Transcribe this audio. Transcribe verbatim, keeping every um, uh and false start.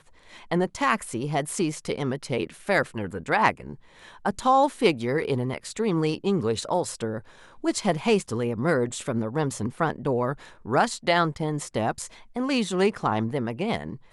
and the taxi had ceased to imitate Fafnir the dragon, a tall figure in an extremely English ulster, which had hastily emerged from the Remsen front door, rushed down ten steps, and leisurely climbed them again,